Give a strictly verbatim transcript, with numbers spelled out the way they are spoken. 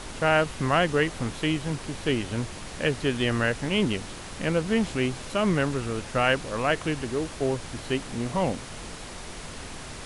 Tribes migrate from season to season, as did the American Indians, and eventually some members of the tribe are likely to go forth to seek new homes.